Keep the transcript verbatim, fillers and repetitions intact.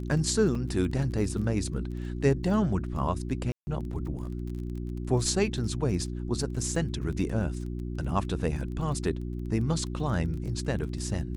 And soon, to Dante's amazement, their downward path became an upward one. For Satan's waste was at the center of the earth, and after they had passed it, they must climb instead of descend.